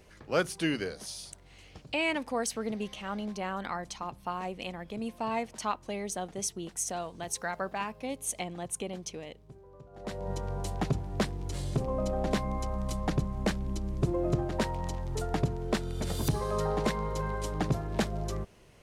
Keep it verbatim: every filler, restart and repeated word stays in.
Let's do this. And of course, we're going to be counting down our top five and our gimme five top players of this week. So let's grab our brackets and let's get into it.